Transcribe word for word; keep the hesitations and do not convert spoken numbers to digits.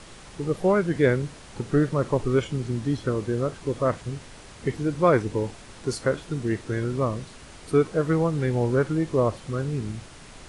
But before I begin to prove my propositions in detailed geometrical fashion, it is advisable to sketch them briefly in advance, so that everyone may more readily grasp my meaning.